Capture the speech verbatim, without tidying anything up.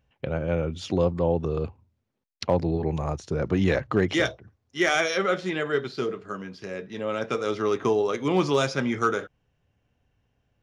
and I, and I just loved all the all the little nods to that. But yeah, great character. Yeah, yeah, I've seen every episode of Herman's Head, you know, and I thought that was really cool. Like, when was the last time you heard a